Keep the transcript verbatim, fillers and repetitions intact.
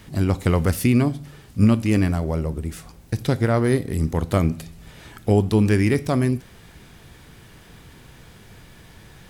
en los que los vecinos no tienen agua en los grifos. Esto es grave e importante. O donde directamente